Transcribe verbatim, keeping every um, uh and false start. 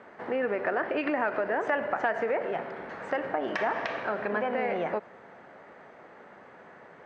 ನೀರು ಬೇಕಲ್ಲ, ಈಗಲೇ ಹಾಕೋದಾ? ಸ್ವಲ್ಪ ಸಾಸಿವೆ ಸ್ವಲ್ಪ ಈಗ. ಓಕೆ, ಮತ್ತೆ